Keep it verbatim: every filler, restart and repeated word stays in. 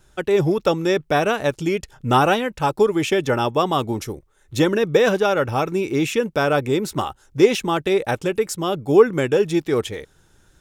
માટે હું તમને પેરા એથ્લીટ નારાયણ ઠાકુર વિશે જણાવવા માંગુ છું, જેમણે બે હજાર અઢારની એશિયન પેરા ગેમ્સમાં દેશ માટે એથ્લેટિક્સમાં ગોલ્ડ મેડલ જીત્યો છે.